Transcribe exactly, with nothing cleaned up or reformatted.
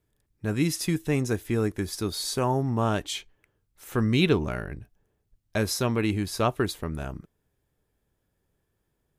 Now, these two things, I feel like there's still so much for me to learn as somebody who suffers from them.